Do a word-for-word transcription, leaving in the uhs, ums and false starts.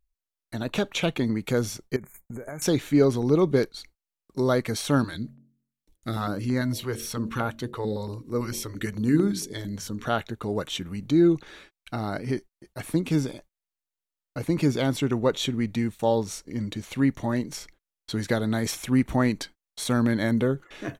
And I kept checking because it, the essay feels a little bit like a sermon. Uh, he ends with some practical, with some good news and some practical, what should we do? Uh, he, I think his, I think his answer to what should we do falls into three points. So he's got a nice three-point sermon ender.